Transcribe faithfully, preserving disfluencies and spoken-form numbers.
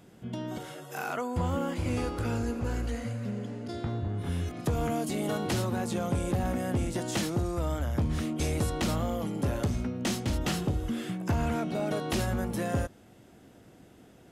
I don't wanna hear you calling my name. 떨어진 온도 가정이라면 이제 추워나 It's gone down. 알아버렸다면 돼.